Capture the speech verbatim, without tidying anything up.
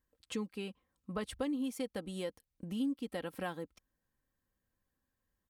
چونکہ بچپن ہی سے طبیعت دین کی طرف راغب تھی۔